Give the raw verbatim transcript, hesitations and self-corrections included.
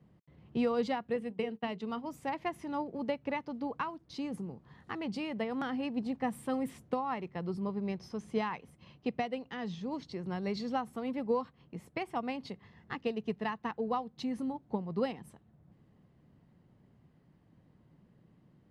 E hoje a presidenta Dilma Rousseff assinou o decreto do autismo. A medida é uma reivindicação histórica dos movimentos sociais, que pedem ajustes na legislação em vigor, especialmente aquele que trata o autismo como doença.